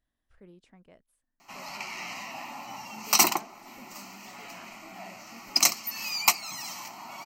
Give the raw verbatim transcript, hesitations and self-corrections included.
pretty trinkets.